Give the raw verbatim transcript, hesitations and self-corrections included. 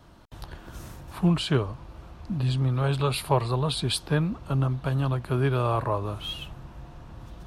Funció: disminueix l'esforç de l'assistent en empènyer la cadira de rodes.